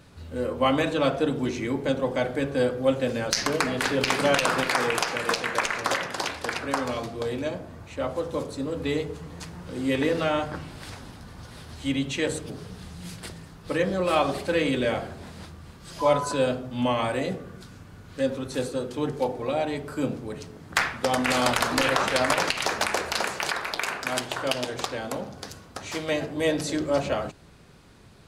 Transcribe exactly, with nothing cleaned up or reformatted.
Va merge la Târgu Jiu pentru o carpetă oltenească. Este lucrarea de pe premiul al doilea și a fost obținut de Elena Chiricescu. Premiul al treilea, Scoarță Mare, pentru țesături populare, Câmpuri. Doamna Mureșteanu, Maricica Mureșteanu, și men mențiu, așa.